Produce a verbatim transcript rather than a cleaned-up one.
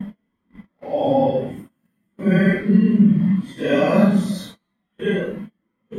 of just